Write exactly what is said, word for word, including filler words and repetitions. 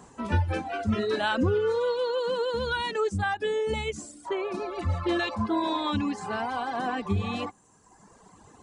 L'amour nous a blessés, le temps nous a guéris.